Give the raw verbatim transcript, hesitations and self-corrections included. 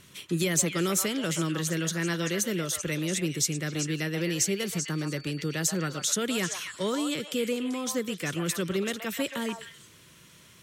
Ya se conocen los nombres de los ganadores de los premios veinticinco de abril Vila de Benissa y del certamen de pintura Salvador Soria. Hoy queremos dedicar nuestro primer café al